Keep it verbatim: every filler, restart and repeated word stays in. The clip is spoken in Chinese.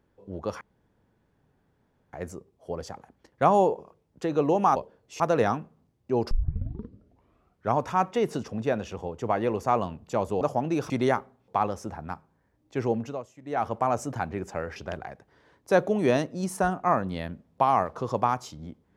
五个孩子活了下来。然后这个罗马阿德良又，然后他这次重建的时候就把耶路撒冷叫做的皇帝叙利亚巴勒斯坦纳，就是我们知道叙利亚和巴勒斯坦这个词儿时代来的。在公元一三二年，巴尔科赫巴起义，